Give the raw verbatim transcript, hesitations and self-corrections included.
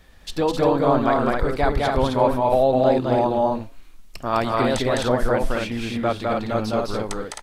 Still, Still going, my, my quick app is going off all night long. Uh, you can ask my girlfriend, she was about to go nuts over it.